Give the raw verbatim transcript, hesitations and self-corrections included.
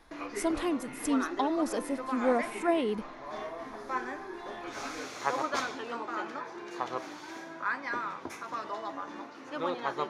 Sometimes it seems almost as if you were afraid.